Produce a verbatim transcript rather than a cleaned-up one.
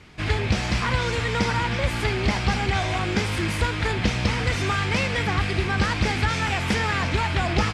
I don't even know what I'm missing yet, but I know I'm missing something. And this is my name, doesn't have to be my life, 'cause I'm like a